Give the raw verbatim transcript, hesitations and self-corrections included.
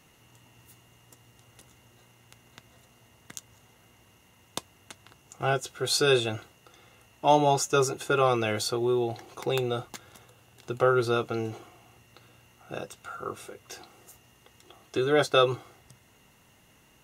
That's precision. Almost doesn't fit on there, so we will clean the the burrs up, and that's perfect. Do the rest of them.